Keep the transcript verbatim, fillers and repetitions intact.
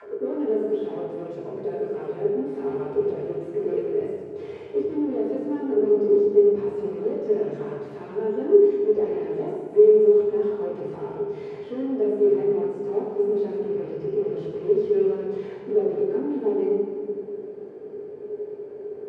Ohne das geschaut wird, ob der Fahrrad unterwegs gewesen ist. Ich bin Julia Fissmann und ich bin passionierte Radfahrerin mit einer Restsehnsucht nach Autofahren. Schön, dass Sie Helmholtz Talk Wissenschaft und Politik im Gespräch hören über die ambivalenten